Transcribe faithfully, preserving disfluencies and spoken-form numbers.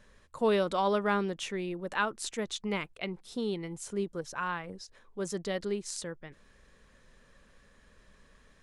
Coiled all around the tree, with outstretched neck and keen and sleepless eyes, was a deadly serpent.